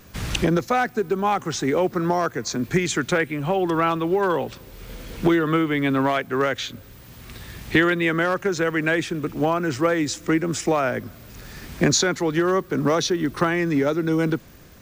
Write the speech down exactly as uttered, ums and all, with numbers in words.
In the fact that democracy, open markets, and peace are taking hold around the world, we are moving in the right direction. Here in the Americas, every nation but one has raised freedom's flag. In Central Europe, in Russia, Ukraine, the other new independent